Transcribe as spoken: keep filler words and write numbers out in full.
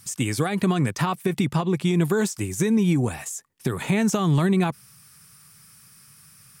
is ranked among the top fifty public universities in the U S Through hands-on learning opportunities